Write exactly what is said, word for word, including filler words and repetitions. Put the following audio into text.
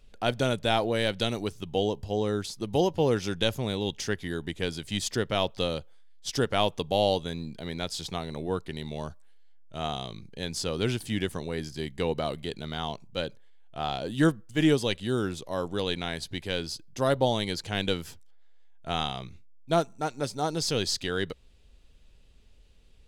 I've done it that way. I've done it with the bullet pullers. The bullet pullers are definitely a little trickier because if you strip out the strip out the ball, then I mean that's just not going to work anymore. Um, and so there's a few different ways to go about getting them out. But uh, your videos like yours are really nice because dry balling is kind of um, not not not necessarily scary, but